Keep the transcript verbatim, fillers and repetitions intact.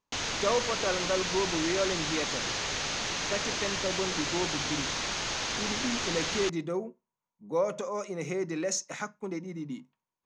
jawpotal ngal gobo violin viyata tati pentagonɗi gobo giri ɗiɗi ɗi ina keedi dow goto o ina heedi les e hakkunde ɗiɗi ɗi